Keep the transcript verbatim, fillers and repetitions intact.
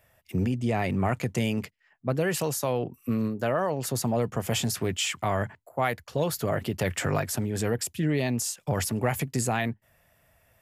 in media, in marketing. But there is also um, there are also some other professions which are quite close to architecture, like some user experience or some graphic design.